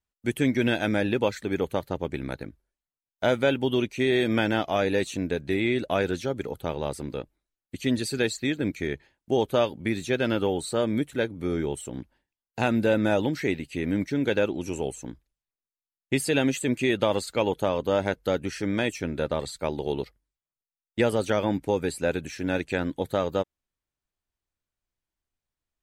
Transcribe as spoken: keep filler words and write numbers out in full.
Bütün günü əməlli başlı bir otaq tapa bilmədim. Əvvəl budur ki, mənə ailə içində deyil, ayrıca bir otaq lazımdır. İkincisi də istəyirdim ki, bu otaq bircə dənə də olsa mütləq böyük olsun. Həm də məlum şeydir ki, mümkün qədər ucuz olsun. Hiss eləmişdim ki, darısqal otaqda hətta düşünmək üçün də darısqallıq olur. Yazacağım povestləri düşünərkən otaqda